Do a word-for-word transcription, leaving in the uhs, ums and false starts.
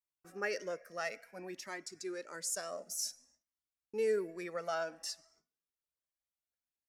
might look like when we tried to do it ourselves, knew we were loved.